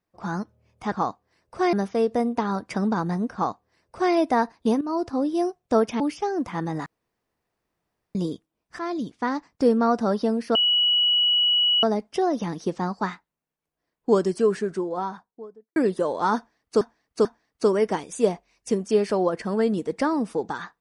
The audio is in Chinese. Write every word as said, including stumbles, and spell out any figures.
狂，他口快们飞奔到城堡门口，快的连猫头鹰都缠不上他们了。里哈里发对猫头鹰说说了这样一番话：我的救世主啊，我的挚友啊，作作作为感谢，请接受我成为你的丈夫吧。